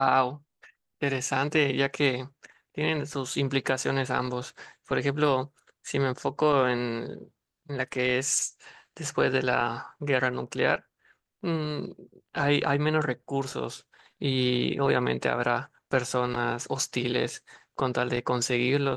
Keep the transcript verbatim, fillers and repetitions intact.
Wow, interesante, ya que tienen sus implicaciones ambos. Por ejemplo, si me enfoco en, en la que es después de la guerra nuclear, mm, hay, hay menos recursos y obviamente habrá personas hostiles con tal de conseguirlos.